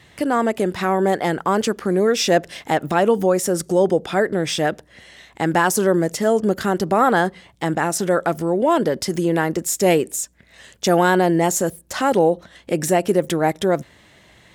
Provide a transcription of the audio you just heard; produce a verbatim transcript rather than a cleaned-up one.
economic empowerment and entrepreneurship at Vital Voices Global Partnership, Ambassador Mathilde Mukantabana, Ambassador of Rwanda to the United States, Joanna Nesseth Tuttle, Executive Director of